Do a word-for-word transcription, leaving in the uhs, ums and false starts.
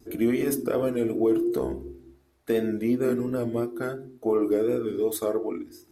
La criolla estaba en el huerto, tendida en una hamaca colgada de dos árboles.